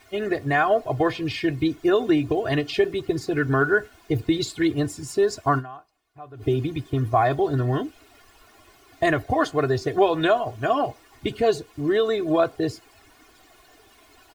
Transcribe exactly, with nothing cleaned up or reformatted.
that now abortion should be illegal and it should be considered murder if these three instances are not how the baby became viable in the womb? And of course, what do they say? Well, no, no, because really what this